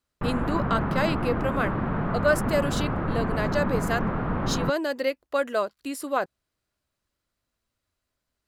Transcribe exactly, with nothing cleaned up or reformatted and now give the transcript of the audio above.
हिंदू आख्यायिकेप्रमाण अगस्त्य ऋषीक लग्नाच्या भेसांत शिव नदरेक पडलो ती सुवात.